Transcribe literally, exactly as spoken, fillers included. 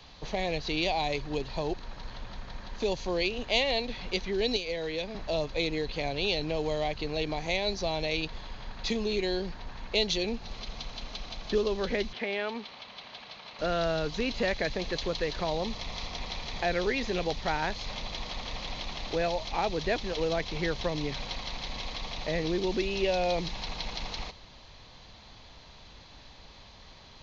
Fantasy, I would hope. Feel free, and if you're in the area of Adair County and know where I can lay my hands on a two liter engine, dual overhead cam, uh, Z-Tech, I think that's what they call them, at a reasonable price, well, I would definitely like to hear from you. And we will be um,